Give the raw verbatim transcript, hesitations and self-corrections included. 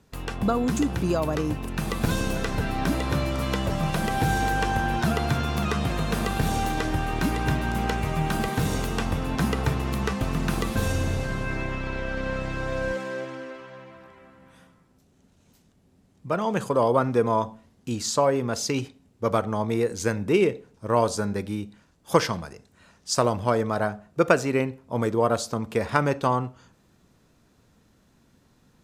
به وجود بیاورید. به نام خداوند ما عیسی مسیح به برنامه زنده راز زندگی خوش آمدین. سلام های مرا بپذیرین. امیدوار هستم که همه تان